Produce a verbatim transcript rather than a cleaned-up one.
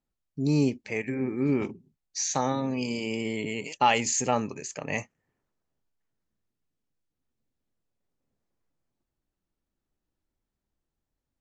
にい、ペルー、さんい、アイスランドですかね。